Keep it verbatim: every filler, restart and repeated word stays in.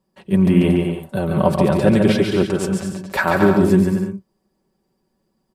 in die, ähm, auf die Antenne geschickt wird. Das sind Kabel, die sind